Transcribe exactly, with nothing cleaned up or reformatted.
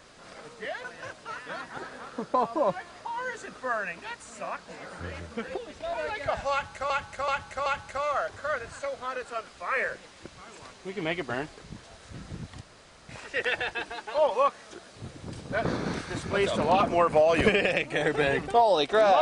Again? Oh. My car isn't burning. That sucks. I like a hot, hot, hot, hot car. A car that's so hot it's on fire. We can make it burn. Oh, look. That displaced a lot more volume. Big airbag. Holy crap.